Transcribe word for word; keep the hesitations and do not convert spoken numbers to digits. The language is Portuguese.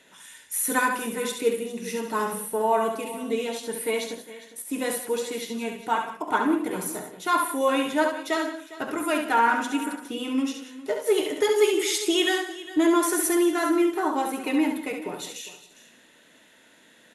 Será que em vez de ter vindo jantar fora ou ter vindo a esta festa, se tivesse posto este dinheiro de parte? Opa, não interessa. Já foi, já, já aproveitámos, divertimos-nos. Estamos a, estamos a investir na nossa sanidade mental, basicamente. O que é que tu achas?